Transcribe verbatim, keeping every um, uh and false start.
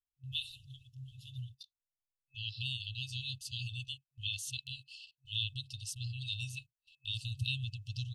أنا عايز أقول لك بصراحة نادي، والبنت اللي اسمها موناليزا اللي كانت قايمة ضد